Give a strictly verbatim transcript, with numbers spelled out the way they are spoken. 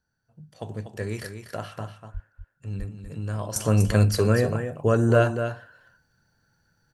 بحكم التاريخ بتاعها، إن إنها أصلا كانت صينية، ولا